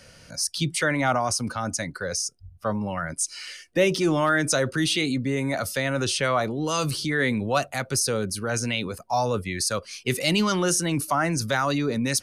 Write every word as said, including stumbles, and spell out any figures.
Let's keep churning out awesome content, Chris. From Lawrence. Thank you, Lawrence. I appreciate you being a fan of the show. I love hearing what episodes resonate with all of you. So if anyone listening finds value in this